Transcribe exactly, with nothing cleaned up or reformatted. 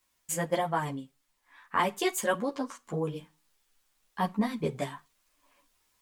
за дровами, а отец работал в поле. Одна беда.